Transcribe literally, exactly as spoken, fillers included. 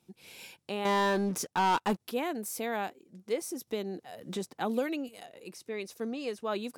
And uh, again, Sarah, this has been just a learning experience for me as well. You've